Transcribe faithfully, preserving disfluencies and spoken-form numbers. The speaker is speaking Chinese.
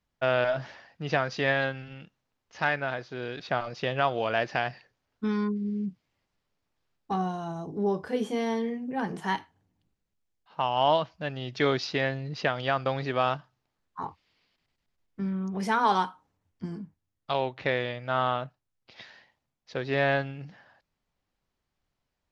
呃，你想先猜呢，还是想先让我来猜？嗯，呃，我可以先让你猜。好，那你就先想一样东西吧。好，嗯，我想好了。嗯，OK，那首先